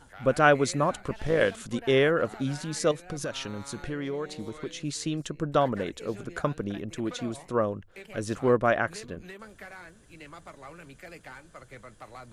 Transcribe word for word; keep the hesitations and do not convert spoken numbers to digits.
but I was not prepared for the air of easy self-possession and superiority with which he seemed to predominate over the company into which he was thrown, as it were by accident.